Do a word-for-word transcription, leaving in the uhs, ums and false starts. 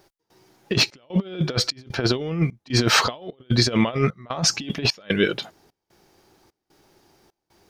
Ich glaube, dass diese Person, diese Frau oder dieser Mann maßgeblich sein wird.